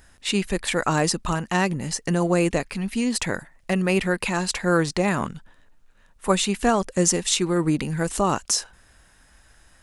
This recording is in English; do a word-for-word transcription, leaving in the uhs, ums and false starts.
She fixed her eyes upon Agnes in a way that confused her and made her cast hers down, for she felt as if she were reading her thoughts.